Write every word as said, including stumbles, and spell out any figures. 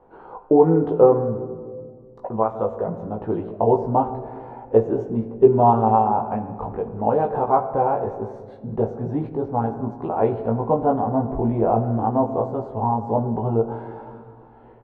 Und ähm, was das Ganze natürlich ausmacht, es ist nicht immer ein komplett neuer Charakter, es ist, das Gesicht ist meistens gleich, dann bekommt er einen anderen Pulli an, ein anderes Accessoire, Sonnenbrille.